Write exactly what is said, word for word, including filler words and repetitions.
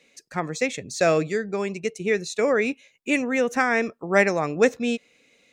conversation. So you're going to get to hear the story in real time right along with me.